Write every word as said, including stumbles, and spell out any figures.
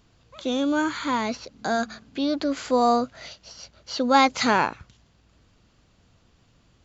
Jim has a beautiful sweater.